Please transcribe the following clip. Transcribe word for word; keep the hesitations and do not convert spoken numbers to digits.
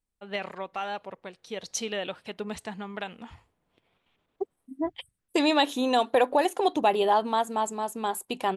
derrotada por cualquier chile de los que tú me estás nombrando. Sí, me imagino, pero ¿cuál es como tu variedad más, más, más, más picante?